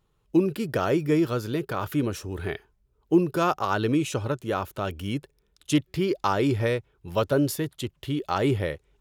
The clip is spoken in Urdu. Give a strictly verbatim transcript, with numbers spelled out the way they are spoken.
ان کی گائی گئی غزلیں کافی مشہور ہیں۔ ان کا عالمی شہرت یافتہ گیت چٹھی آئی ہے وطن سے چٹھی آئی ہے